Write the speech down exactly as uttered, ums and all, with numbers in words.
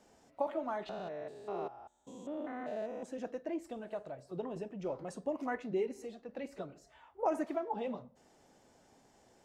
Qual que é o marketing? Ou seja, ter três câmeras aqui atrás. Tô dando um exemplo idiota, mas supondo que o marketing deles seja ter três câmeras. Uma hora isso aqui vai morrer, mano.